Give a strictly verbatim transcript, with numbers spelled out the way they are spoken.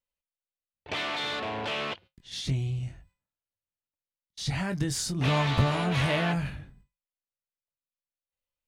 She, she had this long blonde hair,